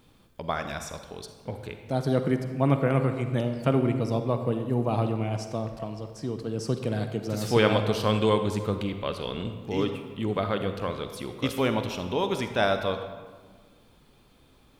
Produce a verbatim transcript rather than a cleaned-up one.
a bányászathoz. Oké. Okay. Tehát, hogy akkor itt vannak olyanok, akiknél felugrik az ablak, hogy jóvá hagyom ezt a tranzakciót, vagy ezt hogy kell elképzelni? Ez folyamatosan dolgozik a gép azon, hogy jóvá hagyja a tranzakciókat. Itt folyamatosan dolgozik, tehát a